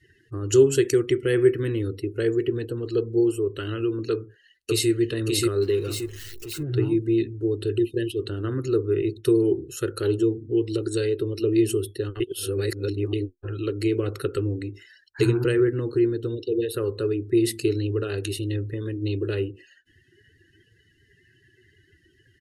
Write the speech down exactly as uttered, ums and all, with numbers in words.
हाँ, job security private में नहीं होती। प्राइवेट में तो मतलब बॉस होता है ना, जो मतलब किसी भी टाइम निकाल देगा। किसी, किसी तो ये भी बहुत डिफरेंस होता है ना। मतलब एक तो सरकारी जॉब लग जाए तो मतलब ये सोचते हैं लग गई बात खत्म होगी, लेकिन हाँ। प्राइवेट नौकरी में तो मतलब ऐसा होता है भाई पे स्केल नहीं बढ़ाया किसी ने, पेमेंट नहीं बढ़ाई,